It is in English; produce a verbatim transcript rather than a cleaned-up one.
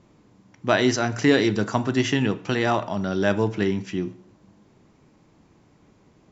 but it's unclear if the competition will play out on a level playing field